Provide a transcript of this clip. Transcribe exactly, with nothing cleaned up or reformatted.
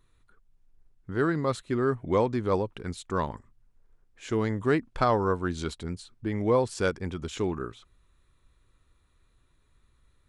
Very muscular, well-developed, and strong, showing great power of resistance, being well set into the shoulders.